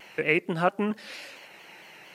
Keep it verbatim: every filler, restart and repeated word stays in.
Ayton hatten.